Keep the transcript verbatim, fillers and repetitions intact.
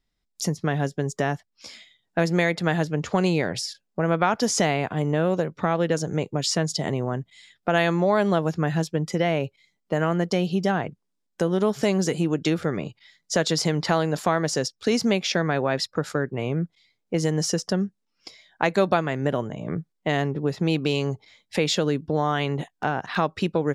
since my husband's death. I was married to my husband twenty years. What I'm about to say, I know that it probably doesn't make much sense to anyone, but I am more in love with my husband today than on the day he died. The little things that he would do for me, such as him telling the pharmacist, please make sure my wife's preferred name is in the system. I go by my middle name, and with me being facially blind, uh, how people re-